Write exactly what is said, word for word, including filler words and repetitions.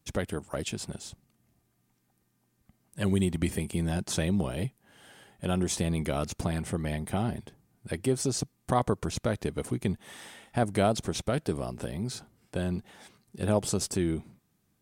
specter of righteousness. And we need to be thinking that same way and understanding God's plan for mankind. That gives us a proper perspective. If we can have God's perspective on things, then it helps us to